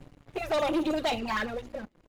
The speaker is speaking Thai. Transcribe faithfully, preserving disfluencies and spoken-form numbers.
พี่สมัยที่ยูแต่งงานแล้วไม่ใช่